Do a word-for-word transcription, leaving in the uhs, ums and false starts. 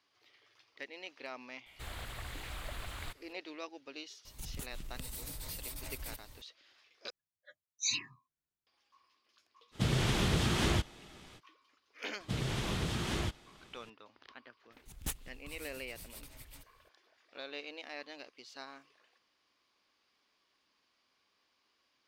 Dan ini gramnya, ini dulu aku beli siletan itu seribu tiga ratus. Kedondong ada buah. Dan ini lele ya teman. Lele ini airnya nggak bisa